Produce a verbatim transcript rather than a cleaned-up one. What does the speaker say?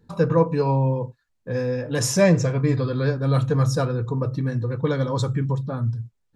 parte proprio eh, l'essenza, capito, delle- dell'arte marziale, del combattimento, che è quella che è la cosa più importante.